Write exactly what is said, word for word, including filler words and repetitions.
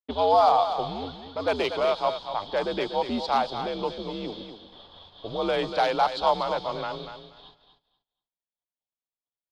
เพราะว่าผมตั้งแต่เด็กแล้วครับฝังใจตั้งแต่เด็กเพราะพี่ชายผมเล่นรถพวกนี้อยู่ผมก็เลยใจรักชอบมาในตอนนั้น